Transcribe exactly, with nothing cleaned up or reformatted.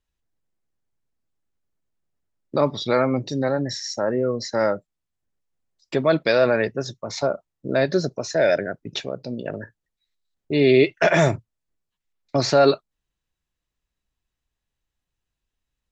No, pues claramente no era necesario, o sea, qué mal pedo, la neta se pasa, la neta se pasa de verga, pinche vato mierda. Y, o sea, la-